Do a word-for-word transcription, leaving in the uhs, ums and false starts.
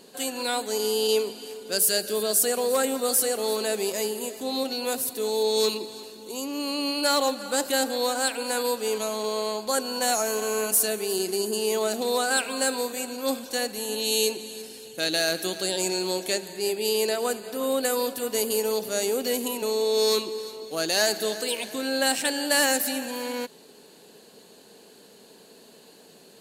عظيم فستبصر ويبصرون بأيكم المفتون إن ربك هو أعلم بمن ضل عن سبيله وهو أعلم بالمهتدين فلا تطع المكذبين ودوا لو تدهن فيدهنون ولا تطع كل حلاف